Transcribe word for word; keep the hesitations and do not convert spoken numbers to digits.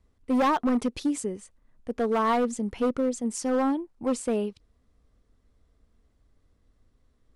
The yacht went to pieces, but the lives and papers and so on were saved.